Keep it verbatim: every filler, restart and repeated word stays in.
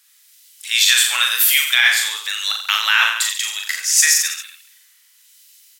He's just one of the few guys who have been allowed to do it consistently.